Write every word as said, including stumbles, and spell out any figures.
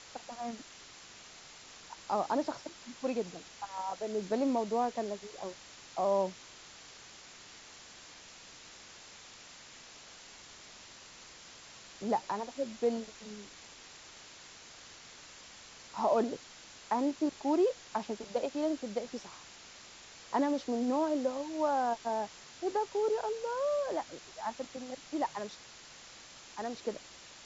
فتمام. اه انا شخصيا بحب كوري جدا، فبالنسبه لي الموضوع كان لذيذ قوي. اه. لا انا بحب ال... هقول لك. انت الكوري عشان تبداي فيه لازم تبداي فيه صح. انا مش من النوع اللي هو ايه ده كوري الله، لا. عارفه انت الناس دي، لا انا مش. انا مش كده.